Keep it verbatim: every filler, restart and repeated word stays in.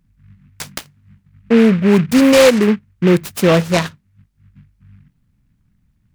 Ugwu dị n'elu n'etiti ọhịa.